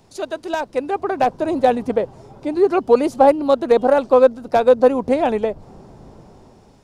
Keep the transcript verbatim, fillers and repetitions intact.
था केन्द्रापड़ा डाक्तर ही जानी थे कि पुलिस बाहिनी मत रेफराल कागज धरी उठे आनिले